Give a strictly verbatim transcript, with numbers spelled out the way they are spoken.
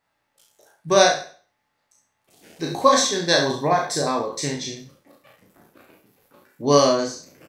But the question that was brought to our attention was,